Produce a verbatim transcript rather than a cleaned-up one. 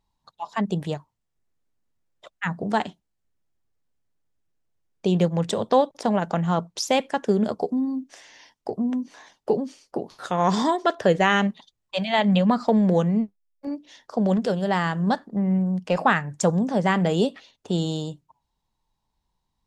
Khó khăn tìm việc. Chỗ nào cũng vậy. Tìm được một chỗ tốt xong là còn hợp sếp các thứ nữa cũng cũng cũng cũng khó, mất thời gian. Thế nên là nếu mà không muốn không muốn kiểu như là mất ừm, cái khoảng trống thời gian đấy ấy, thì